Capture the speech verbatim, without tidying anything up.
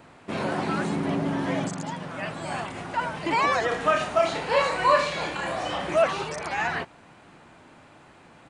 Push, push it. Push. Push.